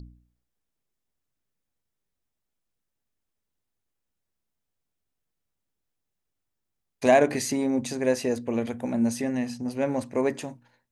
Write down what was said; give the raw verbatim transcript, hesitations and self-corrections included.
Claro que sí, muchas gracias por las recomendaciones. Nos vemos, provecho.